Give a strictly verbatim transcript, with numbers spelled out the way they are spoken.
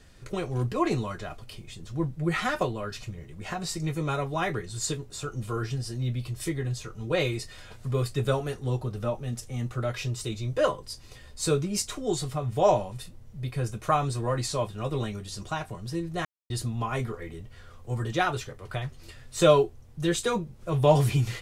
point where we're building large applications, we're, we have a large community. We have a significant amount of libraries with certain versions that need to be configured in certain ways for both development, local development, and production staging builds. So these tools have evolved because the problems were already solved in other languages and platforms. They've now just migrated over to JavaScript, okay? So they're still evolving